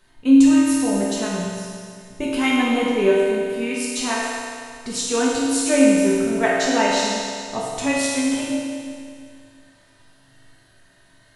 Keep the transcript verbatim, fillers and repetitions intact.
into its former channels, became a medley of confused chaff, disjointed streams of congratulation, of toast drinking,